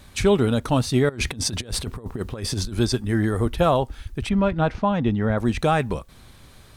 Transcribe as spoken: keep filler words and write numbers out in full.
children, a concierge can suggest appropriate places to visit near your hotel that you might not find in your average guidebook.